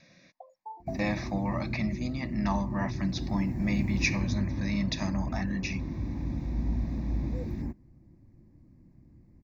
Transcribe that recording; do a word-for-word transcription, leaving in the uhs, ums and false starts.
Therefore, a convenient null reference point may be chosen for the internal energy.